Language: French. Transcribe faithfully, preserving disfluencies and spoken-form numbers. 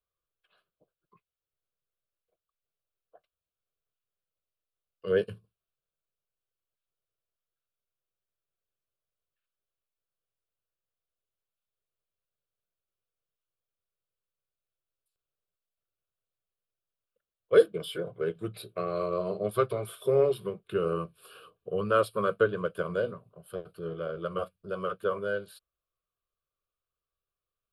Oui. Oui, bien sûr. Bah, écoute, heu, en fait, en France, donc, heu, on a ce qu'on appelle les maternelles. En fait, heu, la la ma la maternelle